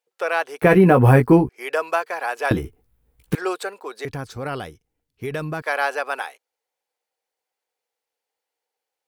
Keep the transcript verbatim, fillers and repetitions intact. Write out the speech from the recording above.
उत्तराधिकारी नभएको हिडम्बाका राजाले त्रिलोचनको जेठा छोरालाई हिडम्बाका राजा बनाए।